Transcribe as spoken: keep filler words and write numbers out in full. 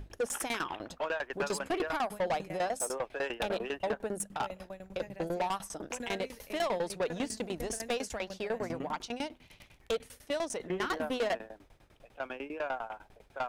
the sound, which is pretty powerful like this, and it opens up, it blossoms, and it fills what used to be this space right here where you're watching it, it fills it, not via... Esta medida está